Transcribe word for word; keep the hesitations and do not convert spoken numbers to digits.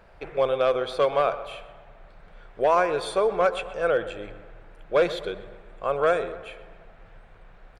one another so much? Why is so much energy wasted on rage?